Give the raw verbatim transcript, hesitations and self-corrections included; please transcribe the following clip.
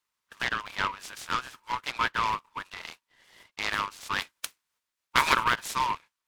literally, I was just, I was just walking my dog one day, and I was just like, I want to write a song.